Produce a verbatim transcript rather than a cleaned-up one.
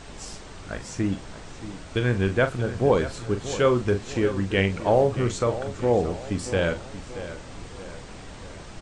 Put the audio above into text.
I see. Then in a definite voice, which showed that she had regained all her self-control, he said,